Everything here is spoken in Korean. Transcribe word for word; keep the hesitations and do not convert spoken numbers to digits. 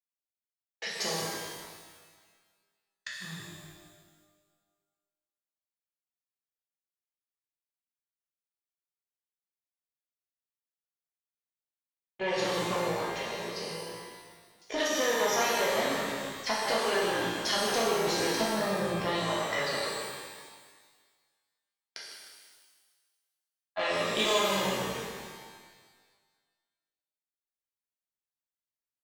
그쵸. 음. 네, 저도 그런 것 같아요. 이제 스트레스가 쌓일 때는 자극적인 자극적인 뉴스를 찾는 편인 것 같아요, 저도. 네, 이런